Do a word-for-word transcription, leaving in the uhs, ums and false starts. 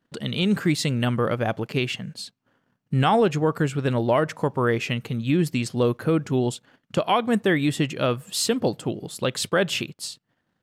an increasing number of applications. Knowledge workers within a large corporation can use these low-code tools to augment their usage of simple tools like spreadsheets.